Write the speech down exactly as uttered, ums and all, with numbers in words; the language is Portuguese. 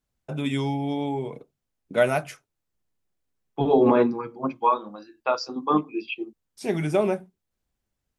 e o Garnacho. Pô, mas não é bom de bola, não, mas ele tá sendo banco desse time. Sim, é gurizão, né?